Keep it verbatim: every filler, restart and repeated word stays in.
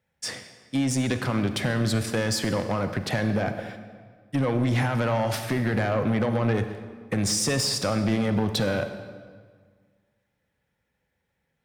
It's easy to come to terms with this. We don't want to pretend that, you know, we have it all figured out, and we don't want to insist on being able to